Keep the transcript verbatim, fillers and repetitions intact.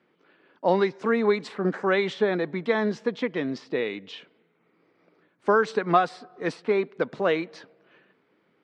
Only three weeks from creation, it begins the chicken stage. First, it must escape the plate.